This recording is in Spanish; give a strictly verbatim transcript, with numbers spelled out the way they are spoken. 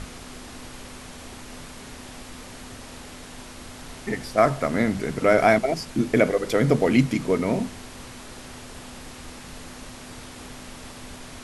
Exactamente, pero a- además el aprovechamiento político, ¿no?